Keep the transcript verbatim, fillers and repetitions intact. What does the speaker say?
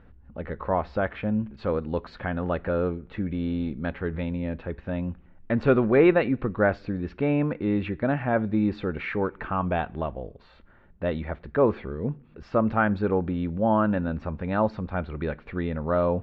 like a cross-section, so it looks kind of like a two D Metroidvania type thing. And so the way that you progress through this game is you're going to have these sort of short combat levels that you have to go through. Sometimes it'll be one and then something else. Sometimes it'll be like three in a row.